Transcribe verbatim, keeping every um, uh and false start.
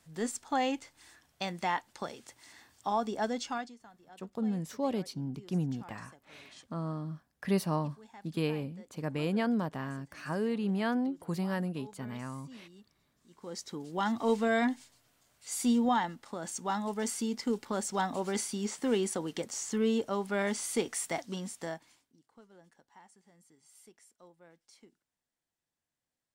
this plate and that plate. All the other charges on the other 조금은 수월해진 느낌입니다. 어, 그래서 이게 제가 매년마다 가을이면 고생하는 게 있잖아요. equals to one over C one plus one over C two plus one over C three, so we get three over six. That means the equivalent capacitance is six over two.